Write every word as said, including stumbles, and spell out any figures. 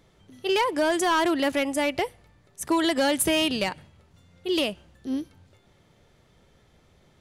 ഇല്ല ഗേൾസ് ആരും ഇല്ല ഫ്രണ്ട്സ് ആയിട്ട് സ്കൂളിൽ ഗേൾസേ ഇല്ല ഇല്ലേ